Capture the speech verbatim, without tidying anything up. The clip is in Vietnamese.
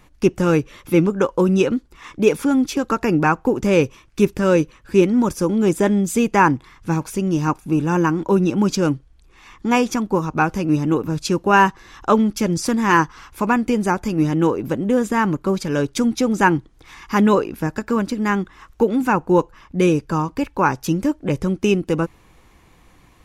kịp thời về mức độ ô nhiễm. Địa phương chưa có cảnh báo cụ thể, kịp thời khiến một số người dân di tản và học sinh nghỉ học vì lo lắng ô nhiễm môi trường. Ngay trong cuộc họp báo Thành ủy Hà Nội vào chiều qua, ông Trần Xuân Hà, Phó Ban Tuyên giáo Thành ủy Hà Nội vẫn đưa ra một câu trả lời chung chung rằng Hà Nội và các cơ quan chức năng cũng vào cuộc để có kết quả chính thức để thông tin tới báo